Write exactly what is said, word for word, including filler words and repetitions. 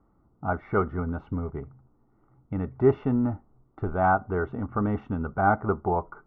I've showed you in this movie. In addition to that, there's information in the back of the book